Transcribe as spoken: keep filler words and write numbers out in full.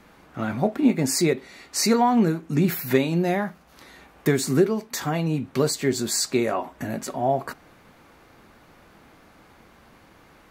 And I'm hoping you can see it. See along the leaf vein there? There's little tiny blisters of scale, and it's all